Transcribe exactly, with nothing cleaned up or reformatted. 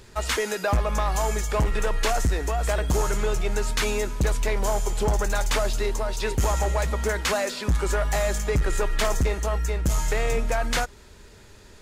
I spend it all, and my homies gon' get a bussin'. Got a quarter million to spend. Just came home from touring, I crushed it. Just bought my wife a pair of glass shoes, cause her ass thick as a pumpkin. They ain't got nothing.